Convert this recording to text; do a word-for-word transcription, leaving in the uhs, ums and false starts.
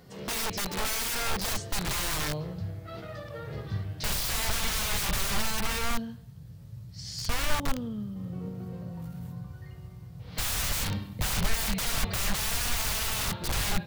painted well just the ball, to show her soul.